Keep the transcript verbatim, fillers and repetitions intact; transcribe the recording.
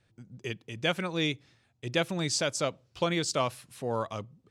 it it definitely it definitely sets up plenty of stuff for a